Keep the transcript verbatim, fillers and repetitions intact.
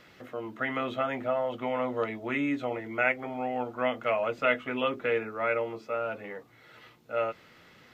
From Primo's Hunting Calls, going over a Wheeze on a Magnum Roar grunt call. It's actually located right on the side here. Uh,